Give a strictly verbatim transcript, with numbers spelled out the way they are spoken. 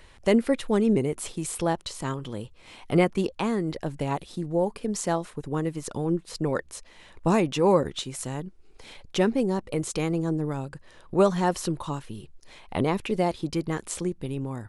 Then for twenty minutes he slept soundly, and at the end of that he woke himself with one of his own snorts. "By George," he said, jumping up and standing on the rug, "we'll have some coffee." And after that he did not sleep any more.